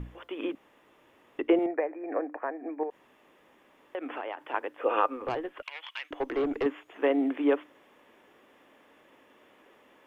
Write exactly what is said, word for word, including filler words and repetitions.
die in Berlin und Brandenburg Feiertage zu haben, weil es auch ein Problem ist, wenn wir